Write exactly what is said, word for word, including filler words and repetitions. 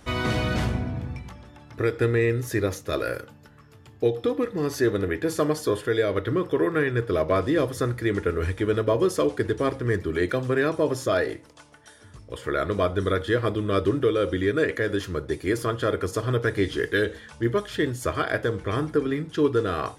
ප්‍රථමයෙන් සිරස්තල ඔක්තෝබර් මාසය වන විට සමස්ත ඔස්ට්‍රේලියාවටම කොරෝනා එන්නත ලබා දී අවසන් කිරීමට නොහැකි වන බව සෞඛ්‍ය දෙපාර්තමේන්තු ලේකම්වරයා පවසයි. ඔස්ට්‍රේලියානු මධ්‍යම රජය හඳුන්වා දුන් ඩොලර් බිලියන එකයි දශම දෙකේ සංචාරක සහන පැකේජයට විපක්ෂයෙන් සහ ඇතැම් ප්‍රාන්තවලින් චෝදනා.